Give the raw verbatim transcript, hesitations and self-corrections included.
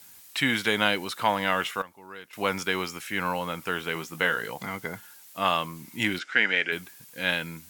Tuesday night was calling hours for Uncle Rich. Wednesday was the funeral, and then Thursday was the burial. Okay. Um, he was cremated, and